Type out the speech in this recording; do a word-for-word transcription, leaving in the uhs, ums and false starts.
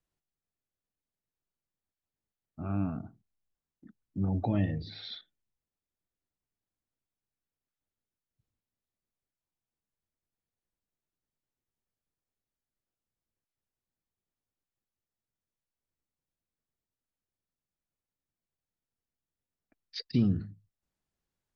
Ah, não conheço. Sim.